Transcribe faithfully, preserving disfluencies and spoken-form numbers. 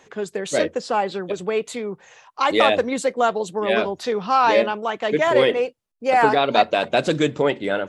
because their right. synthesizer was way too, I yeah. thought the music levels were yeah. a little too high. Yeah. And I'm like, I good get point. it. Nate. Yeah. I forgot about that. That's a good point, Deanna.